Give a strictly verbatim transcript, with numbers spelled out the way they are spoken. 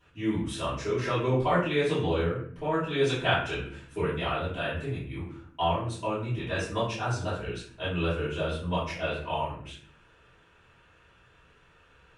You, Sancho, shall go partly as a lawyer, partly as a captain, for in the island I am giving you, arms are needed as much as letters, and letters as much as arms.